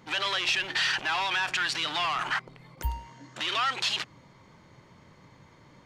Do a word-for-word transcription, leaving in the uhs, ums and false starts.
Ventilation. Now all I'm after is the alarm. The alarm keeps...